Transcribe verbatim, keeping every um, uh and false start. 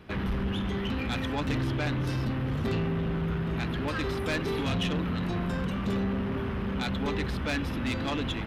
At what expense? At what expense to our children? At what expense to the ecology?